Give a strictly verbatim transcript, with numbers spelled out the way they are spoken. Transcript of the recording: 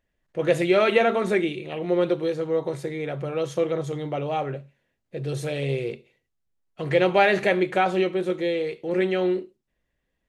Porque si yo ya la conseguí, en algún momento pudiese volver a conseguirla, pero los órganos son invaluables. Entonces, aunque no parezca en mi caso, yo pienso que un riñón